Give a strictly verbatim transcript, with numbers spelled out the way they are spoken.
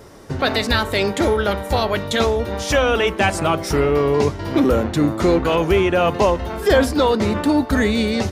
But there's nothing to look forward to. Surely that's not true. Learn to cook or read a book. There's no need to grieve.